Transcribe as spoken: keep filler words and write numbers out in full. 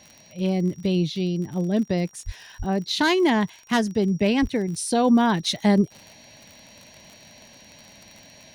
in Beijing Olympics. Uh, China has been bantered so much, and